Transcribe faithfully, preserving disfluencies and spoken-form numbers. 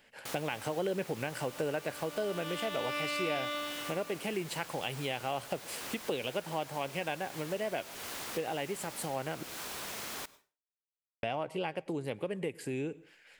หลังๆเขาก็เริ่มให้ผมนั่งเคาน์เตอร์แล้วแต่เคาน์เตอร์มันไม่ใช่แบบว่าแคชเชียร์มันก็เป็นแค่ลิ้นชักของไอเฮียเขาที่เปิดแล้วก็ทอนทอนแค่นั้นนะมันไม่ได้แบบเป็นอะไรที่ซับซ้อนนะแล้วที่ร้านการ์ตูนเสร็จก็เป็นเด็กซื้อ